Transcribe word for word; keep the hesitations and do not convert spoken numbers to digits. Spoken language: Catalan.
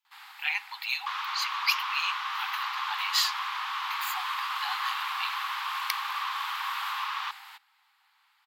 Per aquest motiu s'hi construí un arc de camarers que fou intentat fer-ho.